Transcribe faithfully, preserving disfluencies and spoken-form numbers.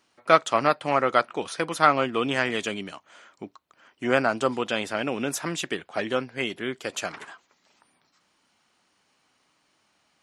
각각 전화통화를 갖고 세부 사항을 논의할 예정이며 유엔 안전보장이사회는 오는 삼십 일 관련 회의를 개최합니다.